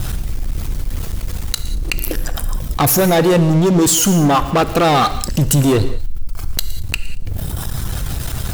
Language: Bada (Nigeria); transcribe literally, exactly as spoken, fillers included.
Afua ngadia ninye mesu mak batra titidia.